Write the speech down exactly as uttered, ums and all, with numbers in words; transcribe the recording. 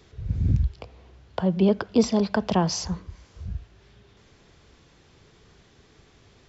побег из алькатраса